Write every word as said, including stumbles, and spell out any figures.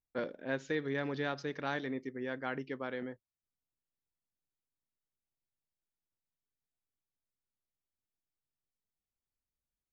अ, ऐसे ही भैया मुझे आपसे एक राय लेनी थी भैया गाड़ी के बारे में।